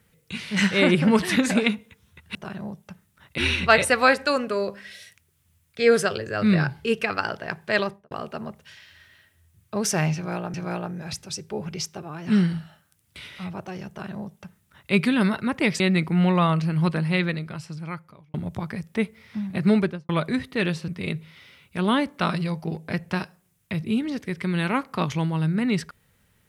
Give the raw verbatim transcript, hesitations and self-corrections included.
Ei, mutta se... Jotain uutta. Vaikka se voisi tuntua kiusalliselta mm. ja ikävältä ja pelottavalta, mutta usein se voi olla, se voi olla myös tosi puhdistavaa ja mm. avata jotain uutta. Ei kyllä, mä, mä tiedän, että kun mulla on sen Hotel Havenin kanssa se rakkauslomapaketti, mm. että mun pitäisi olla yhteydessä tiin ja laittaa joku, että, että ihmiset, ketkä menee rakkauslomalle, menis